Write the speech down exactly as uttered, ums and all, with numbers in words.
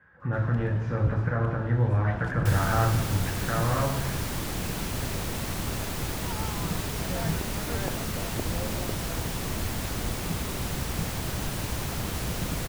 Nakoniec tá strava tam nebola až taká drahá, ako som očakával.